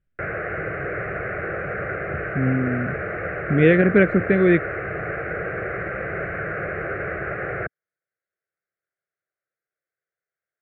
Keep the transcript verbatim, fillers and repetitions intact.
मेरे घर पे रख सकते हैं कोई।